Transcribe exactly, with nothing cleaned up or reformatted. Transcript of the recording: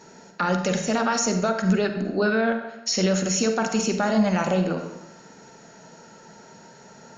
Al tercera base Buck Weber se le ofreció participar en el arreglo.